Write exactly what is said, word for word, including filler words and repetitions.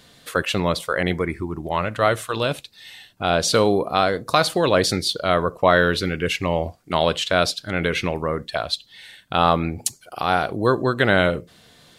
frictionless for anybody who would want to drive for Lyft. Uh, so uh, class four license uh, requires an additional knowledge test, an additional road test. Um, uh, we're we're going to